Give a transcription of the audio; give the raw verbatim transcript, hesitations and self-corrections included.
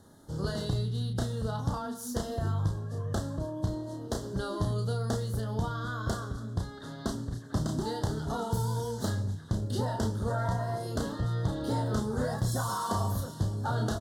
Lady, do the hard sell. Know the reason why. Getting old, getting gray, getting ripped off under